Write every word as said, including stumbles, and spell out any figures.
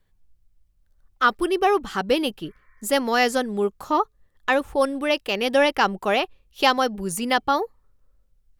আপুনি বাৰু ভাবে নেকি যে মই এজন মূৰ্খ আৰু ফোনবোৰে কেনেদৰে কাম কৰে সেয়া মই বুজি নাপাওঁ?